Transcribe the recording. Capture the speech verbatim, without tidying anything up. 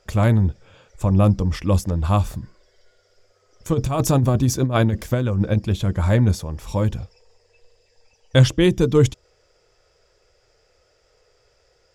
kleinen, von Land umschlossenen Hafen. Für Tarzan war dies immer eine Quelle unendlicher Geheimnisse und Freude. Er spähte durch die